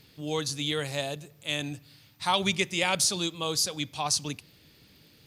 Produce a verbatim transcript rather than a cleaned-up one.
towards the year ahead and how we get the absolute most that we possibly can